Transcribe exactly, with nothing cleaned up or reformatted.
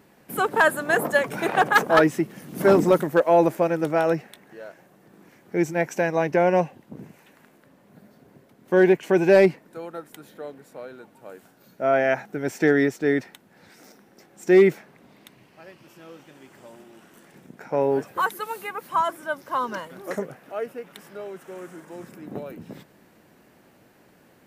So pessimistic. Oh, you see, Phil's looking for all the fun in the valley. Yeah. Who's next down line? Donal? Verdict for the day? Donal's the strongest silent type. Oh yeah, the mysterious dude. Steve? I think the snow is going to be cold. Cold. Oh, someone give a positive comment. I think the snow is going to be mostly white.